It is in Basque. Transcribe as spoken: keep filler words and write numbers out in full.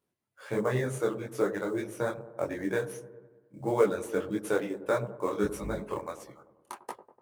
Gmail zerbitzuak erabiltzean, adibidez, Googlen zerbitzarietan gordetzen da informazioa.